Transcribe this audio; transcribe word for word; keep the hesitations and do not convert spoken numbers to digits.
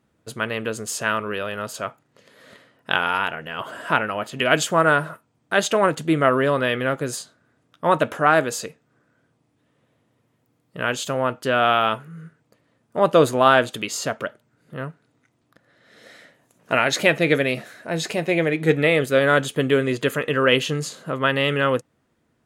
My name doesn't sound real, you know, so uh, I don't know. I don't know what to do. I just want to, I just don't want it to be my real name, you know, because I want the privacy. You know, I just don't want, uh, I want those lives to be separate, you know. I don't know, I just can't think of any, I just can't think of any good names, though, you know. I've just been doing these different iterations of my name, you know, with